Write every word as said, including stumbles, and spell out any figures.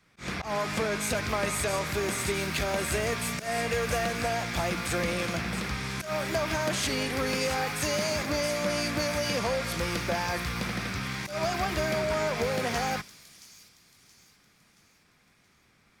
I'll protect my self-esteem, cause it's better than that pipe dream. Don't know how she'd react, it really, really holds me back. So I wonder what would happen.